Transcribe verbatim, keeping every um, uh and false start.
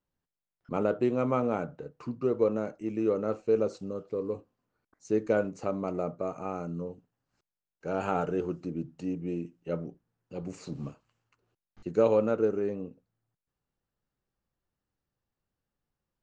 Malapeng a mangata thuto e bona e le yona fela senotlolo se ka ntshang malapa ano ka hare ho tebetebe ya ya bofuma. Ke ka hona re reng